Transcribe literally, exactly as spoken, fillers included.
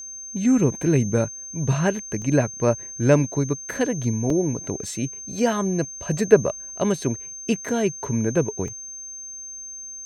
ꯌꯨꯔꯣꯞꯇ ꯂꯩꯕ ꯚꯥꯔꯠꯇꯒꯤ ꯂꯥꯛꯄ ꯂꯝꯀꯣꯏꯕ ꯈꯔꯒꯤ ꯃꯑꯣꯡ ꯃꯇꯧ ꯑꯁꯤ ꯌꯥꯝꯅ ꯐꯖꯗꯕ ꯑꯃꯁꯨꯡ ꯏꯀꯥꯏ ꯈꯨꯝꯅꯗꯕ ꯑꯣꯏ꯫